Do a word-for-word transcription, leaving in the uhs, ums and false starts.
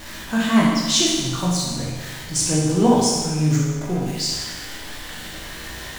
Her hands, shifting constantly, displayed the loss of her usual poise.